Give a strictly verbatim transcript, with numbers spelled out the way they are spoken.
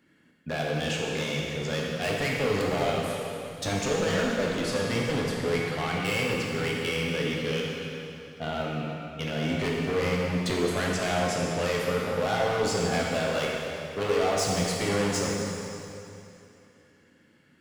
that initial game, because I, I think there's a lot of potential there. Like you said, Nathan, it's a great con game. It's a great game that you could, um, you know, you could bring to a friend's house and play for a couple hours and have that like really awesome experience. Like,